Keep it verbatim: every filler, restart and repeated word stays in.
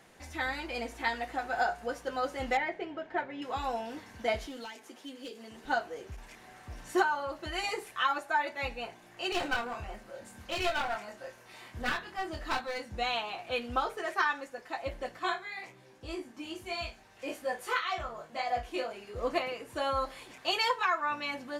It's turned and it's time to cover up. What's the most embarrassing book cover you own that you like to keep hidden in the public? So for this, I was started thinking any of my romance books. Any of my romance books. Not because the cover is bad, and most of the time it's the co if the cover is decent, it's the title that'll kill you, okay? So any of my romance books